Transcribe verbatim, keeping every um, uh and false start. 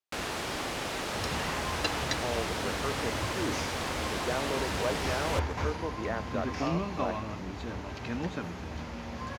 All the perfect fish. Download it right now at the purple the app dot com.